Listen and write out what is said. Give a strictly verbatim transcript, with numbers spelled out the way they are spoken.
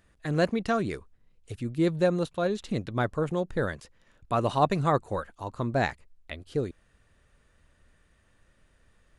And let me tell you, if you give them the slightest hint of my personal appearance, by the hopping Harcourt, I'll come back and kill you.